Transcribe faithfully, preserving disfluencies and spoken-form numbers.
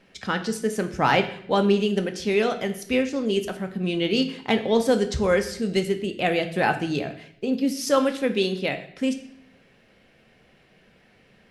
consciousness and pride while meeting the material and spiritual needs of her community and also the tourists who visit the area throughout the year. Thank you so much for being here. Please